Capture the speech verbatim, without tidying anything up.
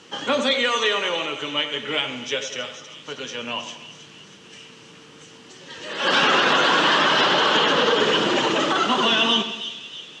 Don't think you're the only one who can make the grand gesture, because you're not.